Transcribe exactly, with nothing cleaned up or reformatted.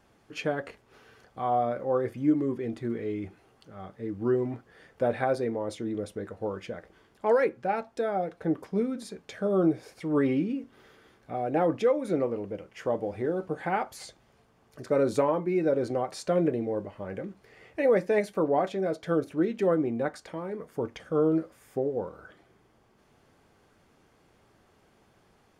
check, uh, or if you move into a, uh, a room that has a monster, you must make a horror check. All right, that uh, concludes turn three. Uh, now Joe's in a little bit of trouble here, perhaps. He's got a zombie that is not stunned anymore behind him. Anyway, thanks for watching. That's turn three. Join me next time for turn four.